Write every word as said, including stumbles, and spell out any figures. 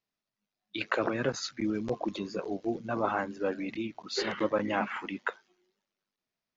ikaba yarasubiwemo kugeza ubu n'abahanzi babiri gusa b'Abanyafurika